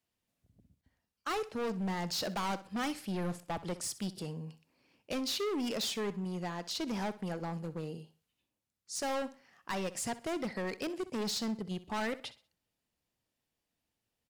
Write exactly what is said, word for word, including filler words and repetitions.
I told Madge about my fear of public speaking, and she reassured me that she'd help me along the way. So I accepted her invitation to be part